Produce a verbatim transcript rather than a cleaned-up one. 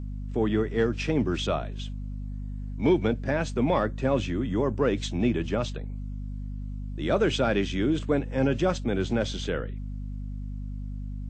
for your air chamber size. Movement past the mark tells you your brakes need adjusting. The other side is used when an adjustment is necessary.